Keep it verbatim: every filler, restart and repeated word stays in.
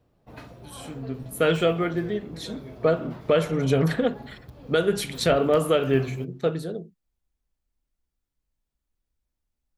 Düşündüm. Sen şu an böyle dediğin için ben başvuracağım. Ben de çünkü çağırmazlar diye düşündüm. Tabii canım.